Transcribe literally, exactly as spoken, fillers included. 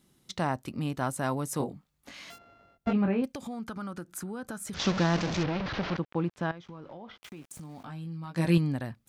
Bestätigt mir das auch so. Im Reto kommt aber noch dazu, dass sich schon gerne der Direktor von der Polizeischule Ostschweiz noch an ihn mag erinnern.